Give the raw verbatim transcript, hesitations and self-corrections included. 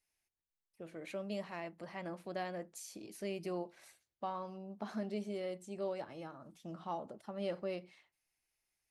就是生病还不太能负担得起，所以就帮帮这些机构养一养，挺好的。他们也会